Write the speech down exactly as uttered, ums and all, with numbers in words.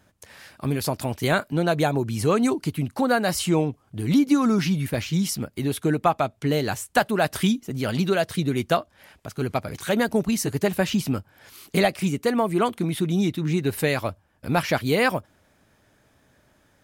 En mille neuf cent trente et un, Non abbiamo bisogno, qui est une condamnation de l'idéologie du fascisme et de ce que le pape appelait la statolatrie, c'est-à-dire l'idolâtrie de l'État, parce que le pape avait très bien compris ce qu'était le fascisme. Et la crise est tellement violente que Mussolini est obligé de faire marche arrière.